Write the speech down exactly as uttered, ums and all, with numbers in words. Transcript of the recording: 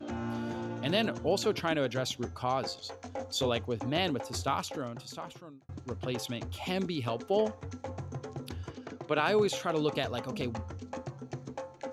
And then also trying to address root causes. So like with men with testosterone, testosterone replacement can be helpful, but I always try to look at like, okay,